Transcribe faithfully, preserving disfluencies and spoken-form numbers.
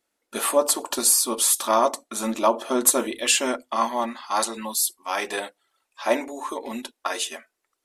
Bevorzugtes Substrat sind Laubhölzer wie Esche, Ahorn, Haselnuss, Weide, Hainbuche und Eiche.